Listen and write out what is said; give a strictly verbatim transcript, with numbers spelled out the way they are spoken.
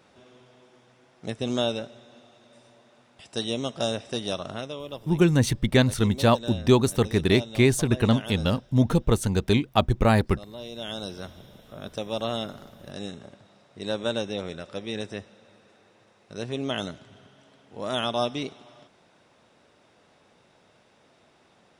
കൾ നശിപ്പിക്കാൻ ശ്രമിച്ച ഉദ്യോഗസ്ഥർക്കെതിരെ കേസെടുക്കണം എന്ന് മുഖപ്രസംഗത്തിൽ അഭിപ്രായപ്പെട്ടു.